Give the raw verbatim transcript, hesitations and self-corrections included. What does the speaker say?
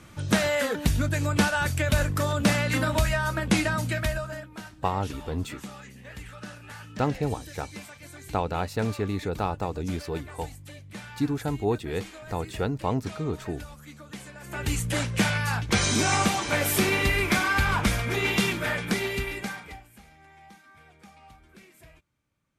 巴黎文举。当天晚上，到达香榭丽舍大道的寓所以后，基督山伯爵到全房子各处